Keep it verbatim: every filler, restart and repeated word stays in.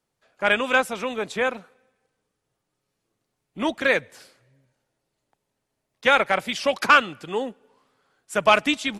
care nu vrea să ajungă în cer? Nu cred. Chiar că ar fi șocant, nu? Să participi